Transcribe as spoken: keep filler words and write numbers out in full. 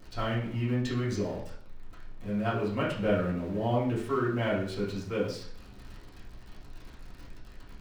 time even to exalt. And that was much better in a long deferred matter such as this.